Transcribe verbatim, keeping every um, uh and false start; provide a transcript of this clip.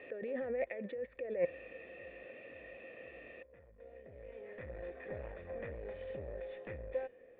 तरी हांवें एडजस्ट केलें.